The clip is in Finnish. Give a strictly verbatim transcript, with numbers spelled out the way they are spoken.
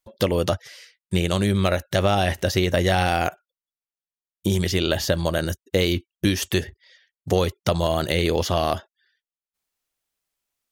otteluita, niin on ymmärrettävää, että siitä jää ihmisille semmoinen, että ei pysty voittamaan, ei osaa